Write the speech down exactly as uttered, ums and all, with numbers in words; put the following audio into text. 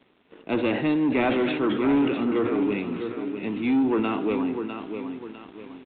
as a hen gathers her brood under her wings, and you were not willing.